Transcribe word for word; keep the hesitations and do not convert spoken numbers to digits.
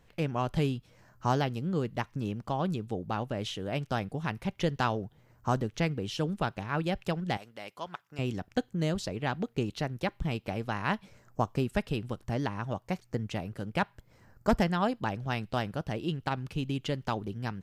em rờ tê. Họ là những người đặc nhiệm có nhiệm vụ bảo vệ sự an toàn của hành khách trên tàu. Họ được trang bị súng và cả áo giáp chống đạn để có mặt ngay lập tức nếu xảy ra bất kỳ tranh chấp hay cãi vã, hoặc khi phát hiện vật thể lạ hoặc các tình trạng khẩn cấp. Có thể nói bạn hoàn toàn có thể yên tâm khi đi trên tàu điện ngầm